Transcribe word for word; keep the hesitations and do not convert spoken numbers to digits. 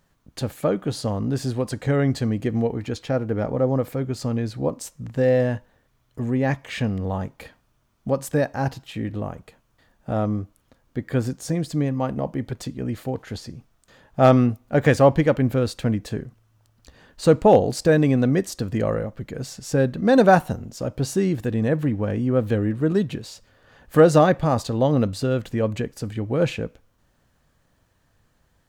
to focus on, this is what's occurring to me given what we've just chatted about, what I want to focus on is what's their reaction like? What's their attitude like? Um, because it seems to me it might not be particularly fortressy. Um, okay, so I'll pick up in verse twenty-two. So Paul, standing in the midst of the Areopagus, said, Men of Athens, I perceive that in every way you are very religious. For as I passed along and observed the objects of your worship,